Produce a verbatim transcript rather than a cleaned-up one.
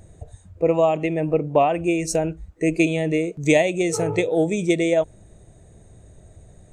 ਪਰਿਵਾਰ ਦੇ ਮੈਂਬਰ ਬਾਹਰ ਗਏ ਸਨ ਤੇ ਕਈਆਂ ਦੇ ਵਿਆਹੇ ਗਏ ਸਨ ਤੇ ਉਹ ਵੀ ਜਿਹੜੇ ਆ